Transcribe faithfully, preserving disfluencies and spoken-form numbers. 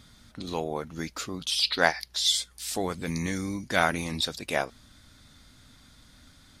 Lord recruits Drax for the new Guardians of the Galaxy.